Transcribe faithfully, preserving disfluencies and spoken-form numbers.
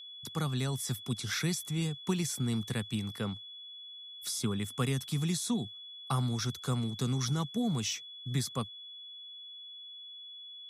отправлялся в путешествие по лесным тропинкам. Все ли в порядке в лесу? А может, кому-то нужна помощь? Беспокойство.